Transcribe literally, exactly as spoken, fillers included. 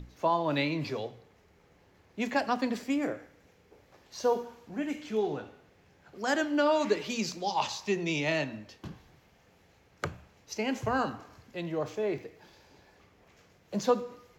fallen angel, you've got nothing to fear. So ridicule him. Let him know that he's lost in the end. Stand firm in your faith. And so